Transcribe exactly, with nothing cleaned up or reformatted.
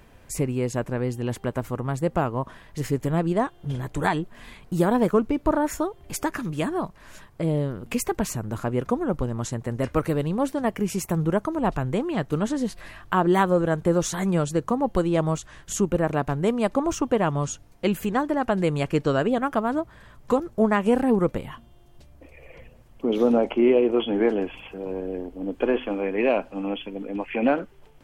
series a través de las plataformas de pago, es decir, tiene una vida natural y ahora de golpe y porrazo está cambiado. Eh, ¿Qué está pasando, Javier? ¿Cómo lo podemos entender? Porque venimos de una crisis tan dura como la pandemia. Tú nos has hablado durante dos años de cómo podíamos superar la pandemia, cómo superamos el final de la pandemia, que todavía no ha acabado, con una guerra europea. Pues bueno, aquí hay dos niveles, eh, bueno, tres en realidad. Uno es el emocional,